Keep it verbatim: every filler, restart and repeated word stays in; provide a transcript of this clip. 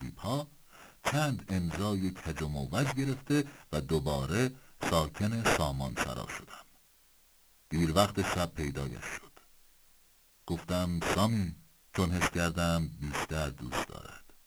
تصویب‌ها چند امضای کج و موج گرفته و دوباره ساکن سامانسرا شدم. دیر وقت شب پیدایش شد. گفتم سامی، چون حس کردم بیشتر دوست دارد.